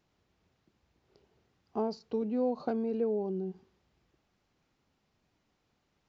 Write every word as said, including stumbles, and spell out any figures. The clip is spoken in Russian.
а студио хамелеоны